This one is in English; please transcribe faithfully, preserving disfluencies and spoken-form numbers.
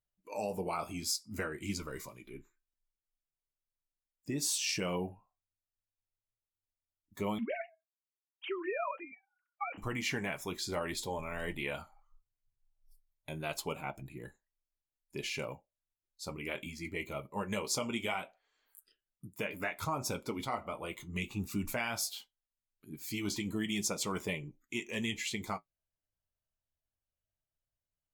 all the while he's very he's a very funny dude. This show, going back to reality, I'm pretty sure Netflix has already stolen our idea, and that's what happened here. This show, somebody got Easy Bake Oven, or no, somebody got that that concept that we talked about, like making food fast, fewest ingredients, that sort of thing. It, an interesting concept.